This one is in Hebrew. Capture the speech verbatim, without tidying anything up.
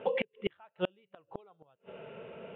או כפתיחה כללית על כל המועצה.